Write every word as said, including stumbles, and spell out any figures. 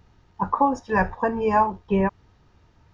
À cause de la Première Guerre